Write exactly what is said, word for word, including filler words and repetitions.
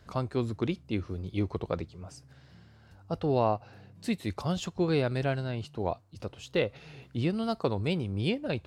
環境づくりっていうふうに言うことができます。あとはついつい間食がやめられない人がいたとして、家の中の目に見えない